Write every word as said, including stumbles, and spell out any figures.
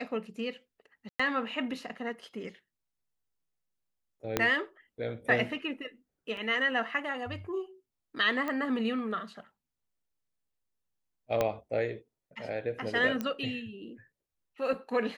اكل كتير عشان انا ما بحبش اكلات كتير. طيب تمام. تمام تمام ففكره يعني انا لو حاجه عجبتني معناها انها مليون من عشرة، اه طيب عش- عرفنا عشان انا دلوقتي ذوقي فوق الكل.